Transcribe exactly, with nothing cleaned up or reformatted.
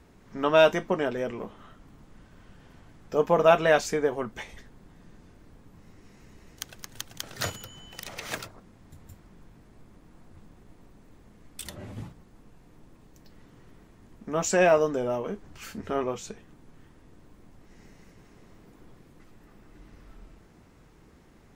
No me da tiempo ni a leerlo. Todo por darle así de golpe. No sé a dónde he dado, ¿eh? No lo sé.